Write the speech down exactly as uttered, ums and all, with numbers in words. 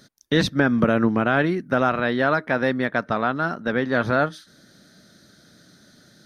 És membre numerari de la Reial Acadèmia Catalana de Belles Arts.